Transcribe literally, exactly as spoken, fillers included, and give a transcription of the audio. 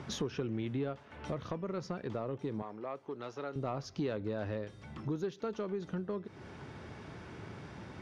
Social media और खबर रसां इदारों के मामलात को नज़रअंदाज किया गया है। गुज़िश्ता चौबीस घंटों के